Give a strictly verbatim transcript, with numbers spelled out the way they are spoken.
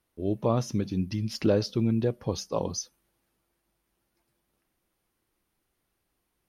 Europas mit den Dienstleistungen der Post aus.